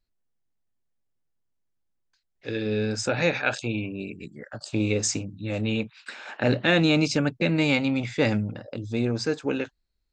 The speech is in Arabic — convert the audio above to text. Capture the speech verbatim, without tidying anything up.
آآ صحيح أخي أخي ياسين، يعني الآن يعني تمكنا يعني من فهم الفيروسات والاق